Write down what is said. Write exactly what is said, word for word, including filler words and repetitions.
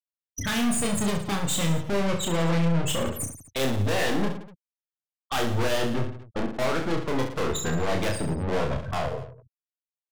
time-sensitive function for which you are wearing those shorts. And then I read an article from a person, well, I guess it was more of a cow,